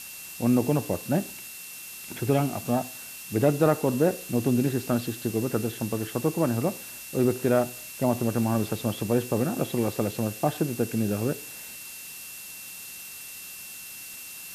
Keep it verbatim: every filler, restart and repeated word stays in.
অন্য কোনো পথ নেই। সুতরাং আপনারা বিদাত যারা করবে, নতুন জিনিস স্থানের সৃষ্টি করবে, তাদের সম্পর্কে সতর্কবাণী হলো ওই ব্যক্তিরা কিয়ামতের মাঠে মহানবী সাল্লাল্লাহু আলাইহি ওয়াসাল্লামের সুপারিশ পাবে না। রাসূলুল্লাহ সাল্লাল্লাহু আলাইহি ওয়াসাল্লামের পাশে তাদেরকে নিয়ে যাওয়া হবে।